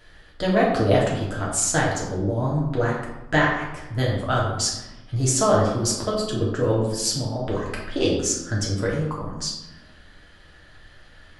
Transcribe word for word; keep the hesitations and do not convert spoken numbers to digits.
Directly after he caught sight of a long black back, then of others, and he saw that he was close to a drove of small black pigs hunting for acorns.